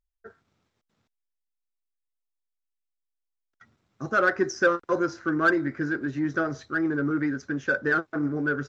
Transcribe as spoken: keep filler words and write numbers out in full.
I thought I could sell this for money because it was used on screen in a movie that's been shut down and we'll never